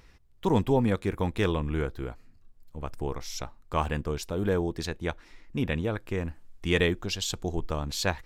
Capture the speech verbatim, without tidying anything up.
Turun tuomiokirkon kellon lyötyä ovat vuorossa kahdentoista Yle Uutiset ja niiden jälkeen Tiede Ykkösessä puhutaan sähkö